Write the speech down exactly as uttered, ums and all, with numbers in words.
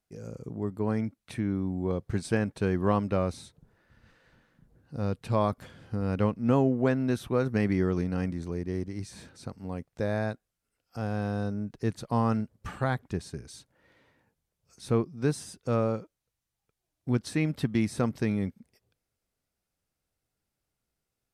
uh, we're going to uh, present a Ram Dass uh, talk. Uh, I don't know when this was, maybe early nineties, late eighties, something like that. And it's on practices. So this uh, would seem to be something